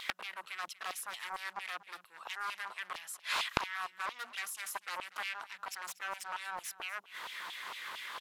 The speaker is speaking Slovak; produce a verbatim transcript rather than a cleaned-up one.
nevyrokovať presne ani jednu repliku, ani jeden obraz. A veľmi presne si pamätám, ako sme spolu s Mariami spolu